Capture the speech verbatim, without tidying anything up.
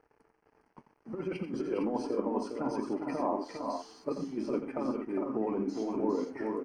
British Museum also holds classical casts, but these are currently all in storage.